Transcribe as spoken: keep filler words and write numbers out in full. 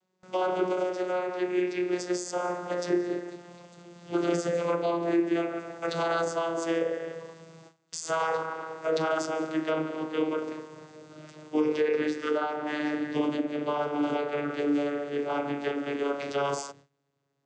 अठारह साल से साठ अठारह साल की उम्र के उम्र उनके रिश्तेदार ने दो दिन के बाद मना कर दिल में एक आदमी जन्म लिया पचास